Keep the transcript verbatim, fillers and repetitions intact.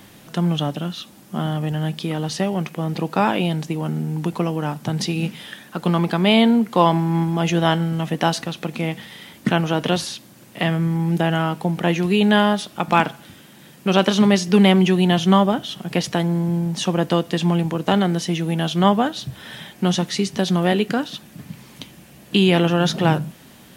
Amb nosaltres. Venen aquí a la seu, ens poden trucar i ens diuen vull col·laborar, tant sigui econòmicament com ajudant a fer tasques, perquè clar, nosaltres hem d'anar a comprar joguines, a part nosaltres només donem joguines noves, aquest any sobretot és molt important, han de ser joguines noves, no sexistes, no bèl·liques, i aleshores clar,